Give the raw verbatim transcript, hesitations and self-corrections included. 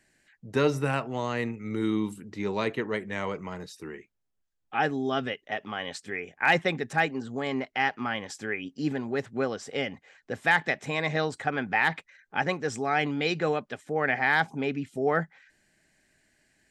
Does that line move? Do you like it right now at minus three? I love it at minus three. I think the Titans win at minus three, even with Willis in. The fact that Tannehill's coming back, I think this line may go up to four and a half, maybe four.